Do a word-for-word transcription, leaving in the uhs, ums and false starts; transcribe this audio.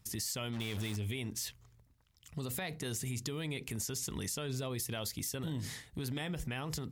There's so many of these events. Well, the fact is that he's doing it consistently. So is Zoe Sadowski-Synnott. Mm. It was Mammoth Mountain